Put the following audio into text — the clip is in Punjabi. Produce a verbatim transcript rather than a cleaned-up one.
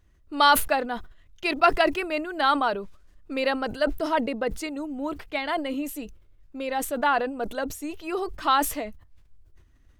ਮਾਫ਼ ਕਰਨਾ, ਕਿਰਪਾ ਕਰਕੇ ਮੈਨੂੰ ਨਾ ਮਾਰੋ। ਮੇਰਾ ਮਤਲਬ ਤੁਹਾਡੇ ਬੱਚੇ ਨੂੰ ਮੂਰਖ ਕਹਿਣਾ ਨਹੀਂ ਸੀ। ਮੇਰਾ ਸਧਾਰਨ ਮਤਲਬ ਸੀ ਕੀ ਉਹ ਖ਼ਾਸ ਹੈ।